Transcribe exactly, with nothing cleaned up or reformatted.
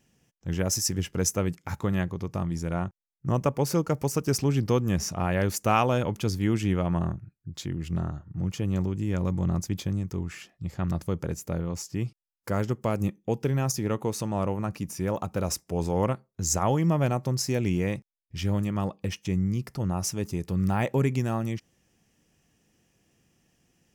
Takže asi si vieš predstaviť, ako nejako to tam vyzerá. No a tá posielka v podstate slúži dodnes a ja ju stále občas využívam a či už na mučenie ľudí alebo na cvičenie, to už nechám na tvojej predstavivosti. Každopádne od trinásť rokov som mal rovnaký cieľ a teraz pozor, zaujímavé na tom cieli je, že ho nemal ešte nikto na svete, je to najoriginálnejšie.